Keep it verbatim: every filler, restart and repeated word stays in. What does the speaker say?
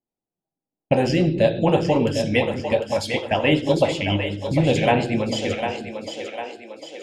Presenta una forma simètrica respecte a l'eix del vaixell i unes grans dimensions.